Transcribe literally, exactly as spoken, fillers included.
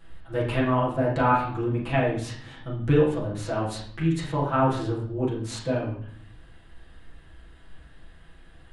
And they came out of their dark and gloomy caves and built for themselves beautiful houses of wood and stone.